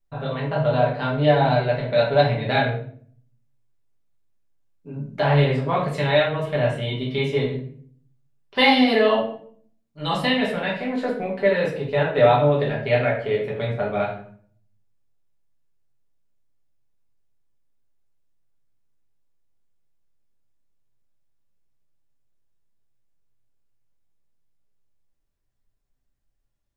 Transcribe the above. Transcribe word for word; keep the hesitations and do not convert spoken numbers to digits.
La tormenta solar cambia la temperatura general. Dale, supongo que si no hay atmósfera así difícil. Pero, no sé, me suena que hay muchos búnkeres que quedan debajo de la tierra que se pueden salvar.